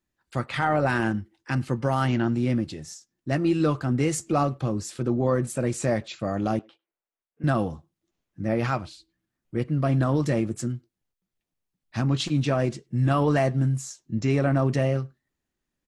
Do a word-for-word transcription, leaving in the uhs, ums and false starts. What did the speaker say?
for Caroline and for Brian on the images. Let me look on this blog post for the words that I search for, like Noel. And there you have it. Written by Noel Davidson. How much he enjoyed Noel Edmonds and Deal or No Dale.